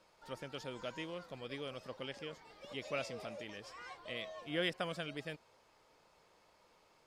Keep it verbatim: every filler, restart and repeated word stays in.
Nuestros centros educativos, como digo, de nuestros colegios y escuelas infantiles. Eh, y hoy estamos en el Vicente